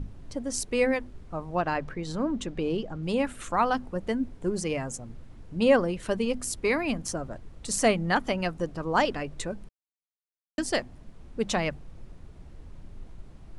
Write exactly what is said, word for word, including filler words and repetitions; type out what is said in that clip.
to the spirit of what I presume to be a mere frolic with enthusiasm, merely for the experience of it, to say nothing of the delight I took in music, which I